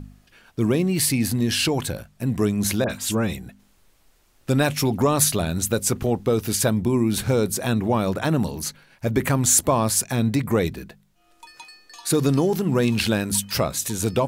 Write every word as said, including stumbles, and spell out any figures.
The rainy season is shorter and brings less rain. The natural grasslands that support both the Samburu's herds and wild animals have become sparse and degraded. So the Northern Rangelands Trust is adopting